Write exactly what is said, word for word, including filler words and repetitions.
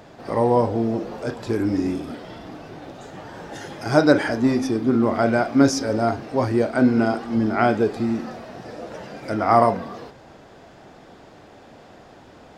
رواه الترمذي. هذا الحديث يدل على مسألة، وهي أن من عادة العرب